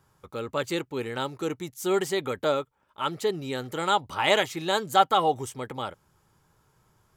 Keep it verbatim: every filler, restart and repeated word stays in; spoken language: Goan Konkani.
प्रकल्पाचेर परिणाम करपी चडशे घटक आमच्या नियंत्रणाभायर आशिल्ल्यान जाता हो घुसमटमार.